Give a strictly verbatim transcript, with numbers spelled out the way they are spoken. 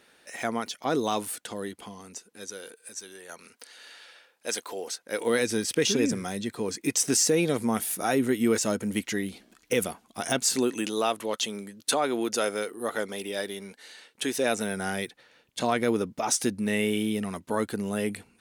how much I love Torrey Pines as a as a um as a course, or as a, especially mm. as a major course. It's the scene of my favourite U S Open victory ever. I absolutely loved watching Tiger Woods over Rocco Mediate in two thousand eight. Tiger with a busted knee and on a broken leg,